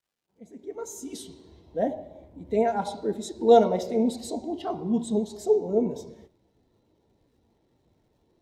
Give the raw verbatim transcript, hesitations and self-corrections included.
Esse aqui é maciço, né? E tem a superfície plana, mas tem uns que são pontiagudos, são uns que são lâminas.